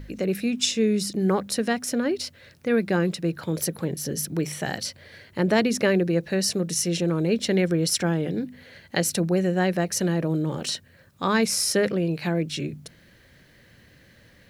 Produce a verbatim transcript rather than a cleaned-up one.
that if you choose not to vaccinate, there are going to be consequences with that. And that is going to be a personal decision on each and every Australian as to whether they vaccinate or not. I certainly encourage you.